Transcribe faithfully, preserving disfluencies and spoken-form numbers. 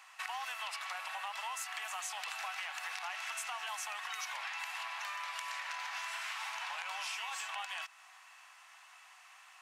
Упал немножко, поэтому наброс без особых помех. Миднайт подставлял свою клюшку. Ну и еще один момент.